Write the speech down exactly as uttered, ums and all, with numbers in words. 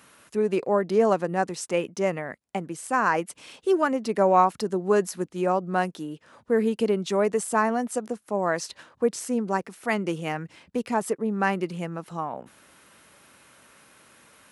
through the ordeal of another state dinner, and besides, he wanted to go off to the woods with the old monkey, where he could enjoy the silence of the forest, which seemed like a friend to him because it reminded him of home.